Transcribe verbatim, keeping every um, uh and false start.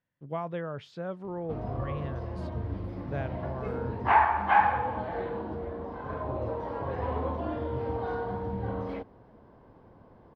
while there are several brands that are